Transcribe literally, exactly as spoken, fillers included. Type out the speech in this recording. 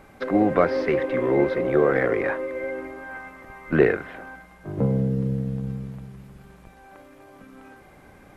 School bus safety rules in your area. Live.